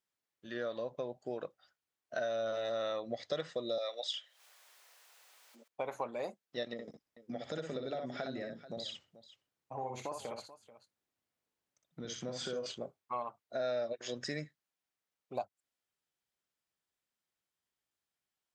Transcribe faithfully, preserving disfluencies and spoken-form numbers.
ليه علاقة بالكورة. آه محترف ولا مصري؟ عارف ولا ايه؟ يعني محترف ولا بيلعب محلي يعني في مصر؟ هو مش مصري اصلا. مش مصري أصلا. اه آه أرجنتيني؟ لا.